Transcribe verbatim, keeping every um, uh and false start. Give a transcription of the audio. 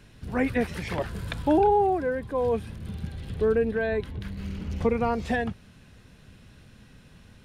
right next to shore. Oh, there it goes. Bird and drag. Put it on ten.